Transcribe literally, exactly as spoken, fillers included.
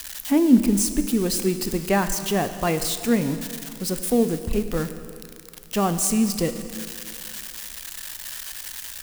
Hanging conspicuously to the gas jet by a string was a folded paper. John seized it.